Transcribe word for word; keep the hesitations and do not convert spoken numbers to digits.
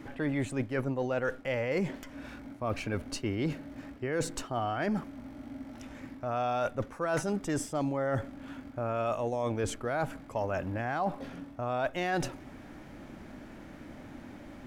Vector usually given the letter A, function of t. Here's time. Uh, the present is somewhere uh, along this graph. Call that now. Uh, and